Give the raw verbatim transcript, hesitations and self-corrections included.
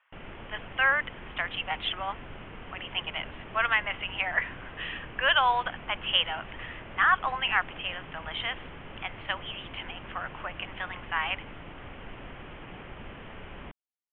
The third starchy vegetable, what do you think it is? What am I missing here? Good old potatoes. Not only are potatoes delicious and so easy to make for a quick and filling side,